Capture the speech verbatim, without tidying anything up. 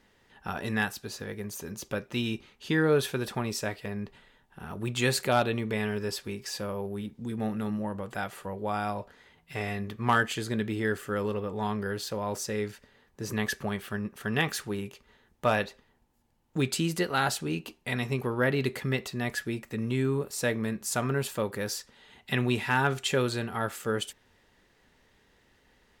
uh, in that specific instance. But the heroes for the twenty-second, uh, we just got a new banner this week, so we, we won't know more about that for a while. And March is going to be here for a little bit longer, so I'll save this next point for for next week. But we teased it last week, and I think we're ready to commit to next week, the new segment, Summoner's Focus, and we have chosen our first.